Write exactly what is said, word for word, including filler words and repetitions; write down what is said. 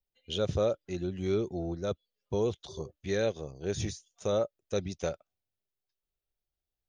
Jaffa est le lieu où l'apôtre Pierre ressuscita Tabitha.